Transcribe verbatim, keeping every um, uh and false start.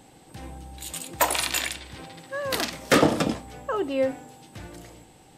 Ah. Oh dear.